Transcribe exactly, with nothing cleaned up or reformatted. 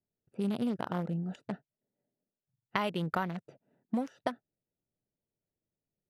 siinä ilta-auringosta. Äidin kanat, musta